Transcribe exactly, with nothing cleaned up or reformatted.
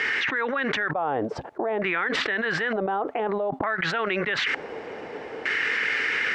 Industrial wind turbines. Randy Arnsten is in the Mount Antelope Park zoning district.